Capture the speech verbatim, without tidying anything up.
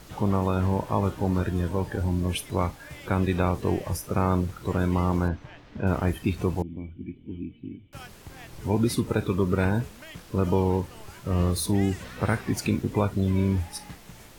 konalého, ale pomerne veľkého množstva kandidátov a strán, ktoré máme aj v týchto voľbách k dispozícii. Voľby sú preto dobré, lebo sú praktickým uplatnením